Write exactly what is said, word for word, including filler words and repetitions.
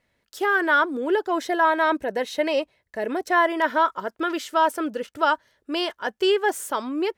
मुख्यानां मूलकौशलानां प्रदर्शने कर्मचारिणः आत्मविश्वासं दृष्ट्वा मे अतीव सम्यक्